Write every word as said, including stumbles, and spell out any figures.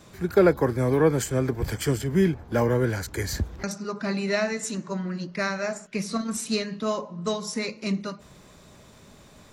explica la Coordinadora Nacional de Protección Civil, Laura Velázquez. Las localidades incomunicadas, que son ciento doce en total.